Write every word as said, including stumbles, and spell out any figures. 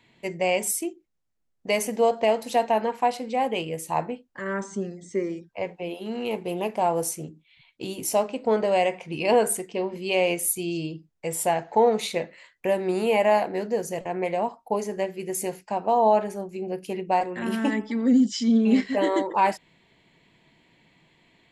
Você desce, desce do hotel, tu já tá na faixa de areia, sabe? Ah, sim, sei. É bem, é bem legal, assim. E só que quando eu era criança, que eu via esse, essa concha, para mim era, meu Deus, era a melhor coisa da vida, assim, eu ficava horas ouvindo aquele barulhinho. Ah, que bonitinho. Então, acho